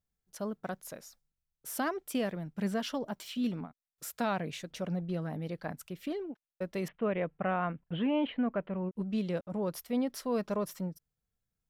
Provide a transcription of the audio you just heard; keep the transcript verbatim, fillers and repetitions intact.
целый процесс. Сам термин произошел от фильма. Старый еще черно-белый американский фильм. Это история про женщину, которую убили родственницу. Эта родственница